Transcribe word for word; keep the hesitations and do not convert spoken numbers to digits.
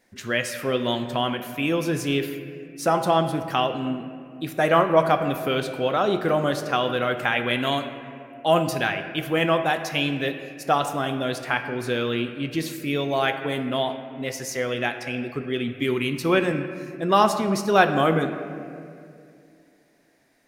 dress for a long time. It feels as if sometimes with Carlton, if they don't rock up in the first quarter, you could almost tell that, okay, we're not on today. If we're not that team that starts laying those tackles early, you just feel like we're not necessarily that team that could really build into it. And, and last year we still had moment.